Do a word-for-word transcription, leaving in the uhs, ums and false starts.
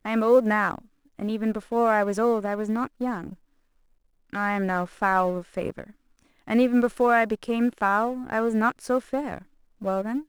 I am old now, and even before I was old I was not young. I am now foul of favour, and even before I became foul I was not so fair. Well then,